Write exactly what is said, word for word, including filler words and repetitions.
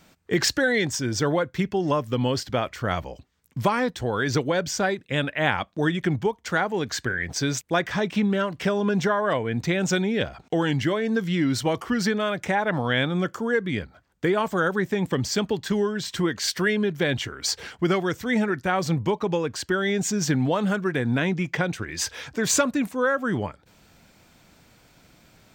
Experiences are what people love the most about travel. Viator is a website and app where you can book travel experiences like hiking Mount Kilimanjaro in Tanzania or enjoying the views while cruising on a catamaran in the Caribbean. They offer everything from simple tours to extreme adventures. With over three hundred thousand bookable experiences in one hundred ninety countries, there's something for everyone.